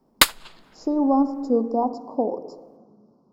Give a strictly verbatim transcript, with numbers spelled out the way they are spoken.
She wants to get cold.